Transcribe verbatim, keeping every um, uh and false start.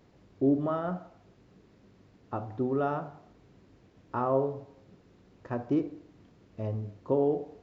Umar Abdullah Al Khatib and Goh